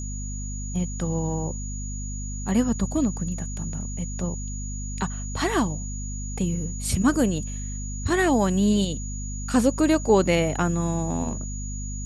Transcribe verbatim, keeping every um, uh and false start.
えっと、あれはどこの国だったんだろう。えっと、あ、パラオっていう島国、パラオに家族旅行で、あのー